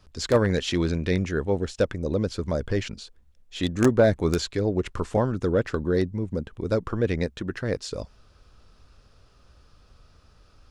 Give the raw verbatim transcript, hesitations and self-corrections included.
Discovering that she was in danger of overstepping the limits of my patience, she drew back with a skill which performed the retrograde movement without permitting it to betray itself.